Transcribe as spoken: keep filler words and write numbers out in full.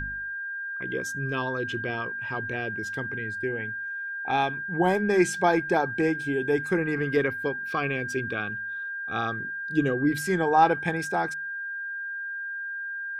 I guess, knowledge about how bad this company is doing. Um, when they spiked up big here, they couldn't even get a full financing done. Um, you know, we've seen a lot of penny stocks